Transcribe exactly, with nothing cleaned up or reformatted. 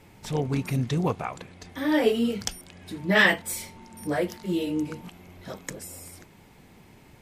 That's all we can do about it. I do not like being helpless.